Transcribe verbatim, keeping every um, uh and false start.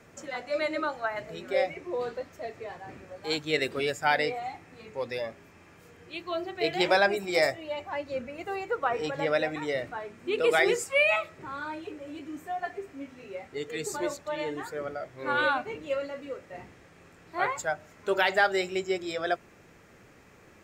छिलाते मैंने मंगवाया था, ठीक है, बहुत अच्छा प्यारा। एक ये देखो ये सारे पौधे हैं। ये कौन सा पेड़ है? एक ये वाला भी लिया है। हाँ ये भी, ये तो ये तो वाइट वाला, एक ये वाला भी लिया है। ये क्रिसमस ट्री है। हाँ ये ये दूसरा वाला क्रिसमस ट्री है। ये क्रिसमस ट्री है दूसरा वाला। हाँ ये वाला भी होता है। अच्छा तो गाइस आप देख लीजिए कि ये वाला